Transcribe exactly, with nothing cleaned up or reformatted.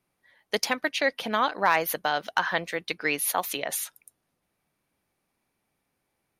The temperature cannot rise above a hundred degrees Celsius.